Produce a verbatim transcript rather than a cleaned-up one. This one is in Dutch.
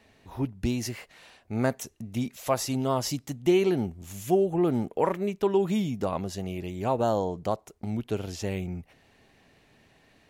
goed bezig met die fascinatie te delen. Vogelen, ornithologie, dames en heren. Jawel, dat moet er zijn.